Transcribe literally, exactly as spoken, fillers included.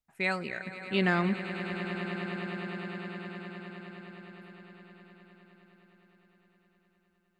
failure, you know?